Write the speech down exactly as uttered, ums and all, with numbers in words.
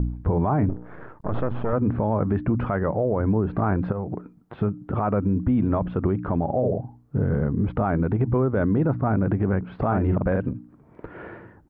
på vejen, og så sørger den for, at hvis du trækker over imod stregen, så, så retter den bilen op, så du ikke kommer over øh, stregen. Og det kan både være midterstregen, og det kan være stregen i rabatten.